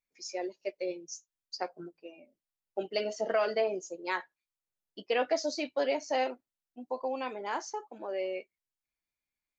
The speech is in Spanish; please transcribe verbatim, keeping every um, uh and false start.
artificiales que te, o sea, como que cumplen ese rol de enseñar. Y creo que eso sí podría ser un poco una amenaza, como de